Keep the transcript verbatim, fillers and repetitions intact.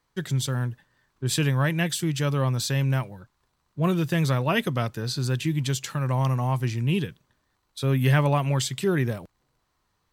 are concerned, they're sitting right next to each other on the same network. One of the things I like about this is that you can just turn it on and off as you need it. So you have a lot more security that way.